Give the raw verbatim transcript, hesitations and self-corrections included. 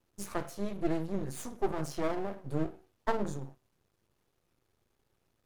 administrative de la ville sous-provinciale de Hangzhou.